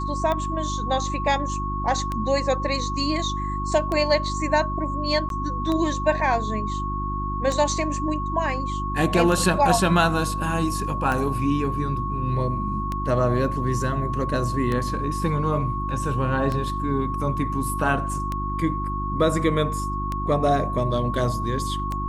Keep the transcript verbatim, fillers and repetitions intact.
tu sabes, mas nós ficámos, acho que dois ou três dias só com a eletricidade proveniente de duas barragens. Mas nós temos muito mais. Aquelas cham- as chamadas... Ah, isso, opa, eu vi, eu vi uma... Estava a ver a televisão e por acaso vi. Isso tem um nome, essas barragens que, que dão tipo start, que, que basicamente, quando há, quando há um caso destes,